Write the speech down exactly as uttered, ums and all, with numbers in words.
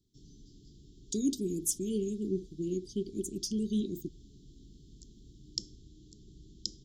Dort war er zwei Jahre im Koreakrieg als Artillerieoffizier.